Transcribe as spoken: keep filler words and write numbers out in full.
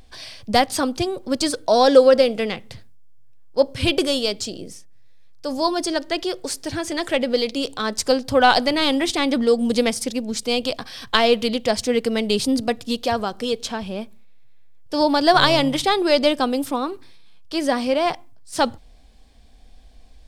That's something which is all over the internet, वो fit गई है चीज़। तो वो मुझे लगता है कि उस तरह से ना क्रेडिबिलिटी आजकल थोड़ा, देन आई अंडरस्टैंड जब लोग मुझे मैसेज करके पूछते हैं कि I really trust your recommendations but ये क्या वाकई अच्छा है, तो वो मतलब I understand where they are coming from, कि जाहिर है सब